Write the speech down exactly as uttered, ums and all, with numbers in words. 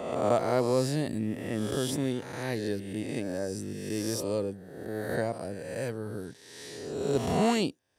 Uh, I wasn't, and, and personally, I just think that's the biggest load of crap I've ever heard. The point